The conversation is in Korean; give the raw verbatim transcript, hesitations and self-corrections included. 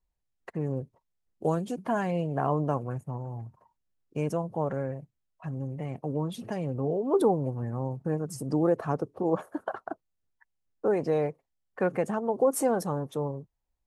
그 원슈타인 나온다고 해서 예전 거를 봤는데 어, 원슈타인이 너무 좋은 거예요. 그래서 진짜 노래 다 듣고 또 이제 그렇게 해서 한번 꽂히면 저는 좀